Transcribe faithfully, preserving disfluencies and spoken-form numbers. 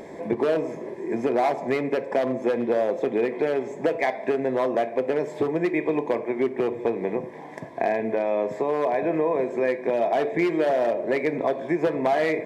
because it's the last name that comes, and uh, so director is the captain and all that, but there are so many people who contribute to a film, you know, and uh, so I don't know, it's like uh, I feel uh, like in, at least on my